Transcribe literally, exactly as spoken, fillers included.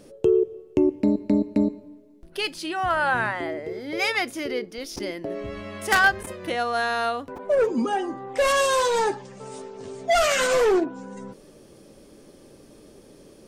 Get your limited edition Tubs pillow. Oh my god! Wow!